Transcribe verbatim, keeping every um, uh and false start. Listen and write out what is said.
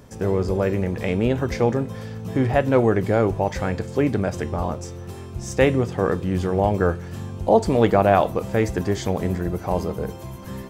There was a lady named Amy and her children who had nowhere to go while trying to flee domestic violence, stayed with her abuser longer, ultimately got out but faced additional injury because of it.